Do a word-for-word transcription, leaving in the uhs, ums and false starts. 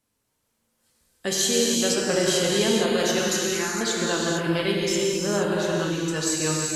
Així, desapareixerien les regions creades durant la primera iniciativa de regionalització.